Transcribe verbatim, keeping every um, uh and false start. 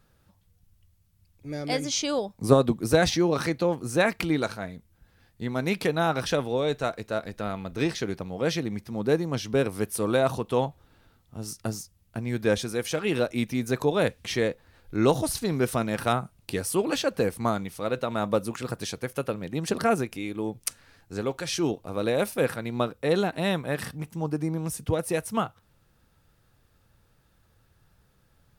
איזה שיעור? זה השיעור הכי טוב, זה הכלי לחיים. אם אני כנער עכשיו רואה את, ה, את, ה, את המדריך שלי, את המורה שלי, מתמודד עם משבר וצולח אותו, אז, אז אני יודע שזה אפשרי, ראיתי את זה קורה. כשלא חושפים בפניך, כי אסור לשתף, מה, נפרדת מהבת זוג שלך, תשתף את התלמידים שלך, זה כאילו, זה לא קשור. אבל להפך, אני מראה להם איך מתמודדים עם הסיטואציה עצמה.